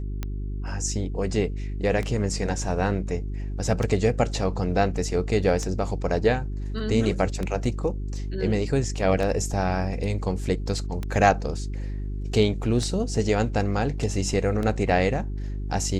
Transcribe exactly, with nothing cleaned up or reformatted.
Ah, sí, oye, y ahora que mencionas a Dante, o sea, porque yo he parchado con Dante, sigo que yo a veces bajo por allá, Tin y Ujú, parcho un ratico, y me mm, dijo es que ahora está en conflictos con Kratos, que incluso se llevan tan mal que se hicieron una tiraera, así